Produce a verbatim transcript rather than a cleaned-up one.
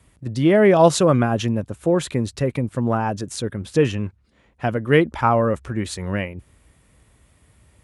The Dieri also imagine that the foreskins taken from lads at circumcision have a great power of producing rain.